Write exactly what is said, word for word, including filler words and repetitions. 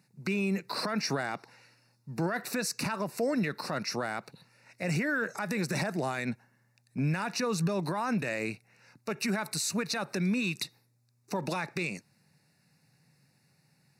bean Crunchwrap, breakfast California Crunchwrap, and here I think is the headline, Nachos Mil Grande, but you have to switch out the meat for black bean.